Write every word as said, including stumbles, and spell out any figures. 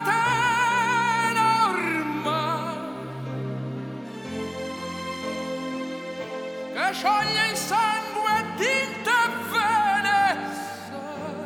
Che scioglie il sangue